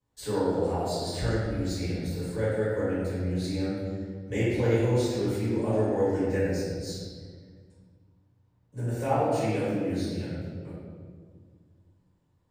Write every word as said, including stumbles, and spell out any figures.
Historical houses turned museums, the Frederick Arlington Museum may play host to a few otherworldly denizens. The mythology of the museum